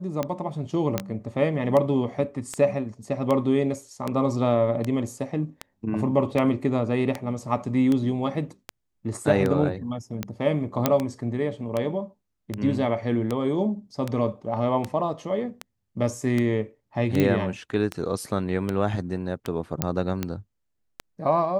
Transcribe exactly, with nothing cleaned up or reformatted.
دي تظبطها بقى عشان شغلك انت فاهم يعني برضو حته الساحل الساحل برضو ايه الناس عندها نظره قديمه للساحل. المفروض امم. برضو تعمل كده زي رحله مثلا حتى دي يوز يوم واحد للساحل ده ايوه ممكن ايوه. مثلا انت فاهم من القاهره ومن اسكندريه عشان قريبه. الديوز امم. هيبقى حلو اللي هو يوم صد رد هيبقى مفرهد شويه بس هيجيب هي يعني. مشكلة اصلا اليوم الواحد دي ان هي بتبقى فرهدة جامدة. اه